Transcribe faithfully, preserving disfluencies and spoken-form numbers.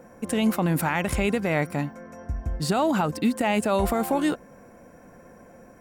verbetering van hun vaardigheden werken. Zo houdt u tijd over voor uw